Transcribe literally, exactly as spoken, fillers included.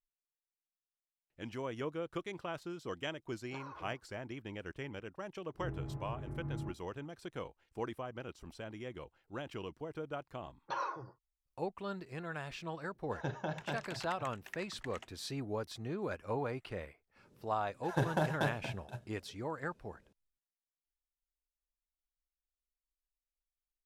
Enjoy yoga, cooking classes, organic cuisine, hikes, and evening entertainment at Rancho La Puerta Spa and Fitness Resort in Mexico, forty-five minutes from San Diego. rancho la puerta dot com. Oakland International Airport. Check us out on Facebook to see what's new at O A K. Fly Oakland International. It's your airport.